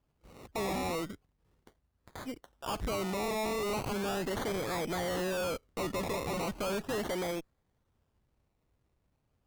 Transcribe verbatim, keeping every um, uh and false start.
앞에 more on the thing like my or the first person